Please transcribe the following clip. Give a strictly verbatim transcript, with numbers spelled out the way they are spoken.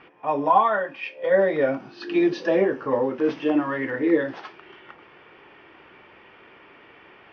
a large area skewed stator core with this generator here.